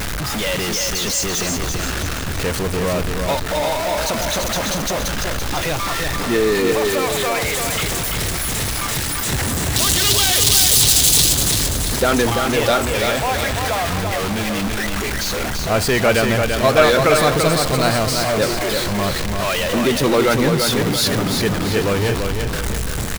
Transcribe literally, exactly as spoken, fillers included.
Yeah, it is. It's just hissing. Careful of the rod. Oh, oh, oh, top, top, top, top, top, top. Up here, up here. Yeah, yeah, yeah. Down him, down him, down him. Yeah, we're moving in pretty quick, so. I see a guy down there. Oh, there, I've got a sniper on this, on that house. Yep, yep. Oh, yeah, I'm getting to a low ground here. We're getting low here.